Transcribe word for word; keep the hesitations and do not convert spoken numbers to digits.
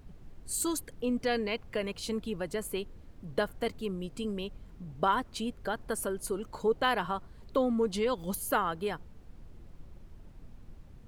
सुस्त internet connection की वजह से दफ्तर की मीटिंग में बातचीत का तसलसल खोता रहा तो मुझे गुस्सा आ गया।